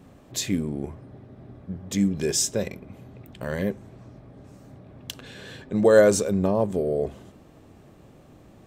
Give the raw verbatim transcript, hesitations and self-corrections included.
to do this thing, all right? And whereas a novel